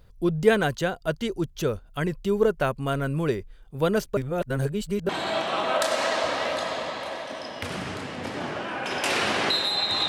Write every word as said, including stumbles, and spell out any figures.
उद्यानाच्या अतिउच्च आणि तीव्र तापमानांमुळे वनस्पती